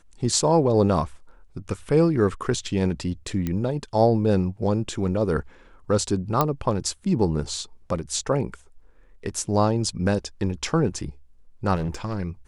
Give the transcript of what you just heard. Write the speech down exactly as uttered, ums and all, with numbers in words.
He saw well enough that the failure of Christianity to unite all men one to another rested not upon its feebleness, but its strength. Its lines met in eternity, not in time.